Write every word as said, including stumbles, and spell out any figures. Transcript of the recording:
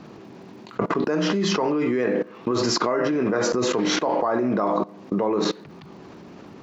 A potentially stronger yuan was discouraging investors from stockpiling dollars.